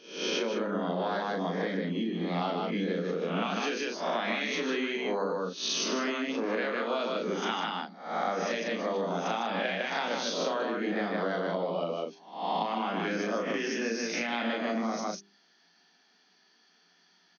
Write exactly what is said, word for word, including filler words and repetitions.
children or my wife, my family needed me, I would be there for them. Not just financially or strength or whatever it was, but it was time. I would take over my time. That kind of started me down the rabbit hole of online business, or business, can I make money myself?